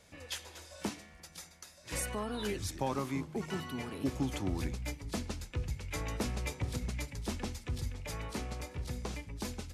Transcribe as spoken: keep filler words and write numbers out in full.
Sporovi, Sporovi u kulturi. U kulturi.